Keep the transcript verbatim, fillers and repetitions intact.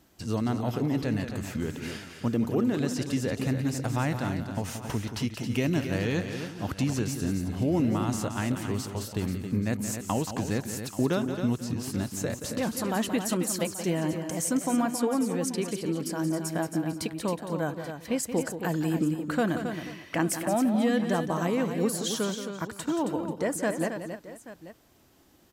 sondern auch im Internet geführt. Und im Grunde lässt sich diese Erkenntnis erweitern auf Politik generell, auch dieses in hohem Maße Einfluss aus dem Netz ausgesetzt oder nutzt das Netz selbst. Ja, zum Beispiel zum Zweck der Desinformation, wie wir es täglich in sozialen Netzwerken wie TikTok oder Facebook erleben können. Ganz vorn hier dabei russische Akteure. Und deshalb